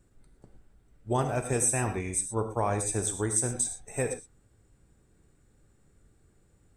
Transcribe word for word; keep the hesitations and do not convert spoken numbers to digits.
One of his soundies reprised his recent hit